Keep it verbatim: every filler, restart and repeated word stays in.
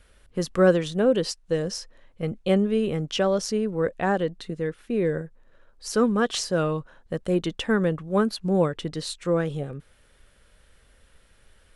His brothers noticed this, and envy and jealousy were added to their fear, so much so that they determined once more to destroy him.